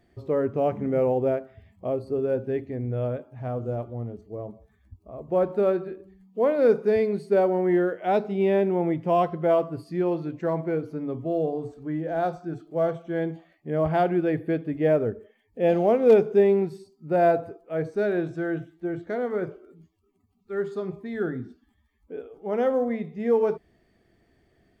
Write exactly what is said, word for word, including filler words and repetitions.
started talking about all that uh, so that they can uh, have that one as well. Uh, but uh, one of the things that when we were at the end, when we talked about the seals, the trumpets, and the bowls, we asked this question, you know, how do they fit together? And one of the things that I said is there's there's kind of a, there's some theories. Whenever we deal with